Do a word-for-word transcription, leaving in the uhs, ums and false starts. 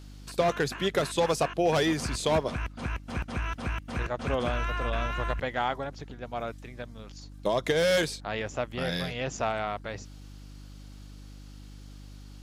Stalkers, pica, sova essa porra aí, se sova. Ele tá trolando, tá trolando. Foi pra pegar água, não é possível que ele demora trinta minutos. Stalkers! Aí, eu sabia, eu conheço a P S.